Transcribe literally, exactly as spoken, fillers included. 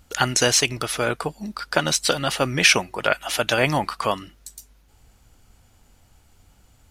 ansässigen Bevölkerung kann es zu einer Vermischung oder einer Verdrängung kommen.